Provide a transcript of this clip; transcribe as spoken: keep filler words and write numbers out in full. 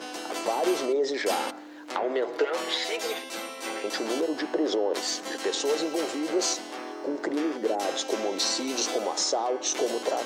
há vários meses já, aumentando significativamente o número de prisões de pessoas envolvidas com crimes graves, como homicídios, como assaltos, como tráfico.